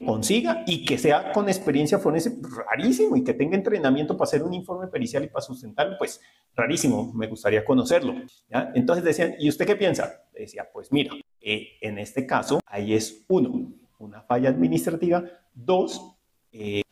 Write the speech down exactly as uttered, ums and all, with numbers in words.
consiga y que sea con experiencia forense, rarísimo, y que tenga entrenamiento para hacer un informe pericial y para sustentarlo, pues rarísimo, me gustaría conocerlo, ¿ya? Entonces decían, ¿y usted qué piensa? Decía, pues mira, eh, en este caso, ahí es uno, una falla administrativa, dos, eh,